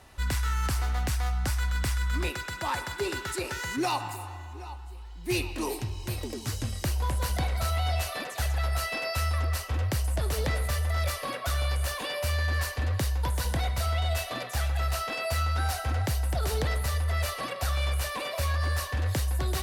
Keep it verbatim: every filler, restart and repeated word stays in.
Mixed by D J Lox V two.